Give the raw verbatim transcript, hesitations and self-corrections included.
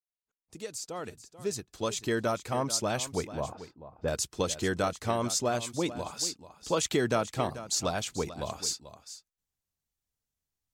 To get started, visit plushcare.com slash weight loss. That's plushcare.com slash weight loss. plushcare.com slash weight loss.